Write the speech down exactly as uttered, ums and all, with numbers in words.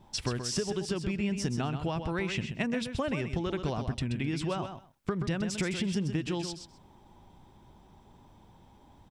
for its civil disobedience and non-cooperation, and there's plenty of political opportunity as well, from demonstrations and vigils